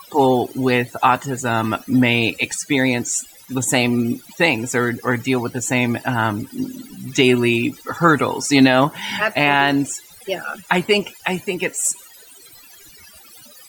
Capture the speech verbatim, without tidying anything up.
people with autism may experience the same things or, or deal with the same um, daily hurdles, you know? Absolutely. And yeah, I think, I think it's,